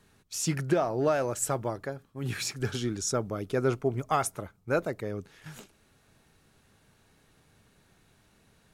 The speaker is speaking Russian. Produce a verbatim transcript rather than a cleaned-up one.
всегда лаяла собака, у них всегда жили собаки. Я даже помню Астра, да, такая вот.